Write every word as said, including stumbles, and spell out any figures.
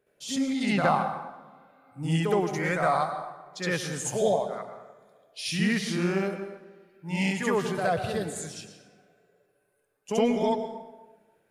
心意的，你都觉得这是错的，其实你就是在骗自己。中国